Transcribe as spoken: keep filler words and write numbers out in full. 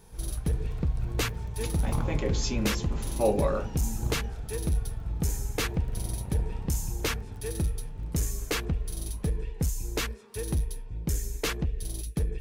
I think I've seen this before.